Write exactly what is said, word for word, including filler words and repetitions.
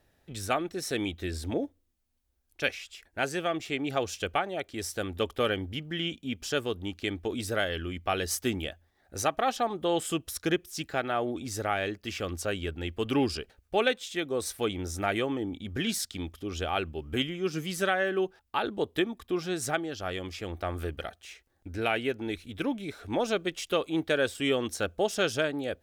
z antysemityzmu? Cześć, nazywam się Michał Szczepaniak, jestem doktorem Biblii i przewodnikiem po Izraelu i Palestynie. Zapraszam do subskrypcji kanału Izrael Tysiąca i Jednej Podróży. Polećcie go swoim znajomym i bliskim, którzy albo byli już w Izraelu, albo tym, którzy zamierzają się tam wybrać. Dla jednych i drugich może być to interesujące poszerzenie,